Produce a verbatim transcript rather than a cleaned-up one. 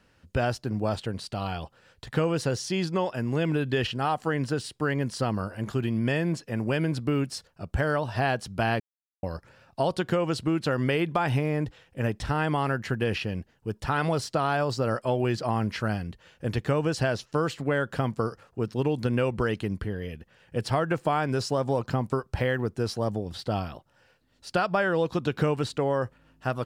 best in Western style. Tecovas has seasonal and limited edition offerings this spring and summer, including men's and women's boots, apparel, hats, bags, and more. All Tecovas boots are made by hand in a time-honored tradition with timeless styles that are always on trend. And Tecovas has first wear comfort with little to no break-in period. It's hard to find this level of comfort paired with this level of style. Stop by your local Tecovas store, have a